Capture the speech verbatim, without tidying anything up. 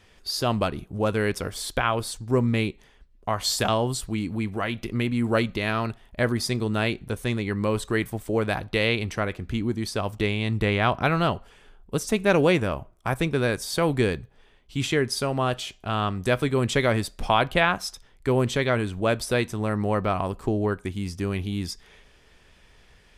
somebody, whether it's our spouse, roommate, ourselves. We we write, maybe you write down every single night the thing that you're most grateful for that day and try to compete with yourself day in, day out. I don't know. Let's take that away though. I think that that's so good. He shared so much. Um, definitely go and check out his podcast. Go and check out his website to learn more about all the cool work that he's doing. He's